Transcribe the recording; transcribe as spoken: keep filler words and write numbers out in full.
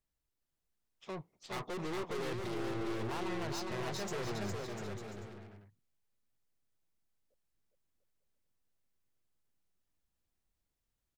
Aku dulu kuliah di mana mas? Masnya dari mana?